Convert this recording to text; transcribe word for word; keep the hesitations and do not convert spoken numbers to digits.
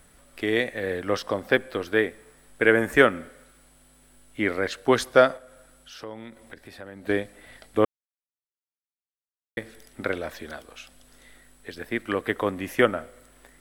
que eh, los conceptos de prevención y respuesta son precisamente dos relacionados. Es decir, lo que condiciona